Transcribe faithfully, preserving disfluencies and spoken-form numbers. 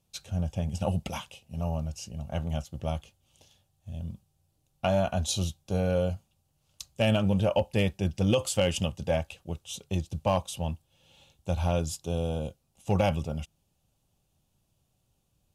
kind of thing. It's not all black, you know, and it's, you know, everything has to be black. Um, uh, and so the then I'm going to update the deluxe version of the deck, which is the box one that has the four devils in it.